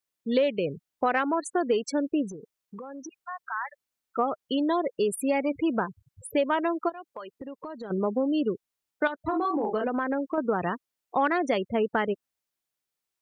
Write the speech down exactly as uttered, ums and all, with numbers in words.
Leyden ପରାମର୍ଶ ଦେଇଛନ୍ତି ଯେ ଗଞ୍ଜିଫା କାର୍ଡ ଇନର ଏସିଆରେ ଥିବା ସେମାନଙ୍କର ପୈତୃକ ଜନ୍ମଭୂମିରୁ ପ୍ରଥମ ମୋଗଲମାନଙ୍କ ଦ୍ୱାରା ଅଣାଯାଇଥାଇପାରେ।